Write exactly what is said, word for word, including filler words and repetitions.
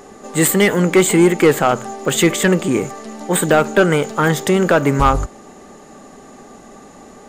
जिसने उनके शरीर के साथ प्रशिक्षण किए। उस डॉक्टर ने आइंस्टीन का दिमाग